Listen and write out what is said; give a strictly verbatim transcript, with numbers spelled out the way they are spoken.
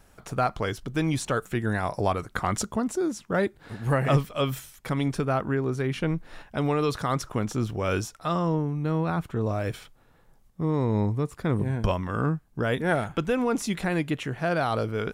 to that place. But then you start figuring out a lot of the consequences, right? Right. Of, of coming to that realization. And one of those consequences was, oh, no afterlife. Oh, that's kind of yeah. a bummer, right? Yeah. But then once you kind of get your head out of it